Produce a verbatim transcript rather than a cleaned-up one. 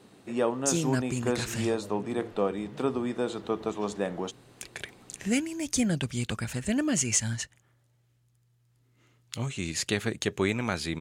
Hi ha unes úniques guies del directori traduïdes a totes les llengües. Δεν είναι εκεί να το πιει το καφέ, δεν είναι μαζί σας. Όχι, και που είναι μαζί